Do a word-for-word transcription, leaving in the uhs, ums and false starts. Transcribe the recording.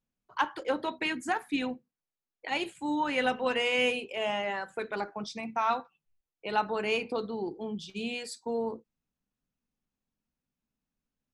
eu topei o desafio. Aí fui, elaborei, é, foi pela Continental, elaborei todo um disco.